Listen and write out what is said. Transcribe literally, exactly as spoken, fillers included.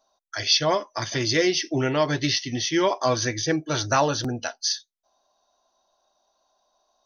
Això afegeix una nova distinció als exemples dalt esmentats.